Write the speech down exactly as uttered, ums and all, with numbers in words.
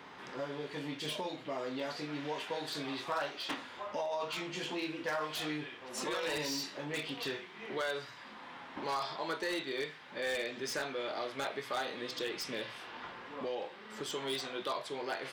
because uh, we just spoke about it, yeah, I think you watch both of his fights, or do you just leave it down to, to be honest, and, and Ricky to? Well, my, on my debut uh, in December, I was meant to be fighting this Jake Smith, but for some reason the doctor won't let him